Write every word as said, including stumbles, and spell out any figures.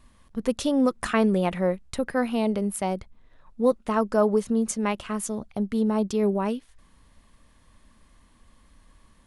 But the king looked kindly at her, took her hand, and said, "Wilt thou go with me to my castle and be my dear wife?"